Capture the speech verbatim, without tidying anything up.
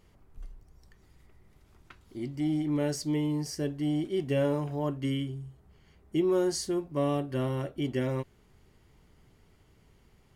Idi imasmin sadi idang hodi, imasubada idang